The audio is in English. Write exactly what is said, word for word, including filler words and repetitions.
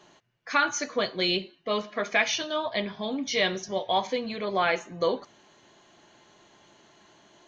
Consequently, both professional and home gyms will often utilize low